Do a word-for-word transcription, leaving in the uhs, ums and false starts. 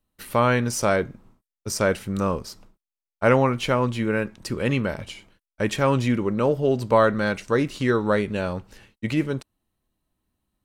fine aside aside from those. I don't want to challenge you to any match. I challenge you to a no-holds-barred match right here, right now. You can even